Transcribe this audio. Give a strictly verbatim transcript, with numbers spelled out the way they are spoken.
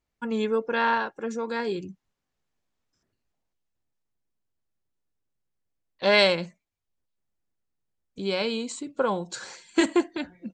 disponível pra, pra jogar ele. É, e é isso e pronto.